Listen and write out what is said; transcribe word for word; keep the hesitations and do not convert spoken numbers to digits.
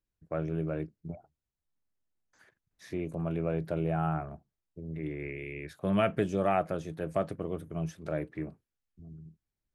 quasi a livello sì, come a livello italiano. Quindi secondo me è peggiorata la città, infatti per questo che non ci andrai più. Mm.